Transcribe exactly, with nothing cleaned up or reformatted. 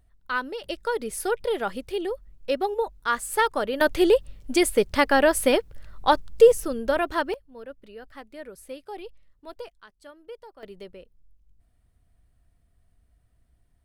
ଆମେ ଏକ ରିସୋର୍ଟରେ ରହିଥିଲୁ ଏବଂ ମୁଁ ଆଶା କରିନଥିଲି ଯେ ସେଠାକାର ଶେଫ୍ ଅତି ସୁନ୍ଦର ଭାବେ ମୋର ପ୍ରିୟ ଖାଦ୍ୟ ରୋଷେଇ କରି ମୋତେ ଆଚମ୍ବିତ କରିଦେବେ।